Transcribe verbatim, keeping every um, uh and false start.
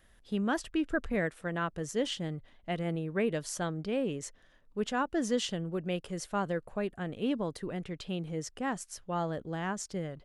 He must be prepared for an opposition at any rate of some days, which opposition would make his father quite unable to entertain his guests while it lasted.